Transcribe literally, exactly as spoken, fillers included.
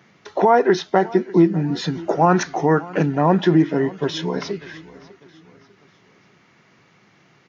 Quite respected within Sun Quan's court and known to be very persuasive.